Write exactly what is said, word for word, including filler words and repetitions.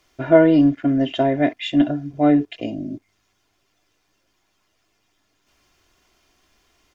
hurrying from the direction of Woking.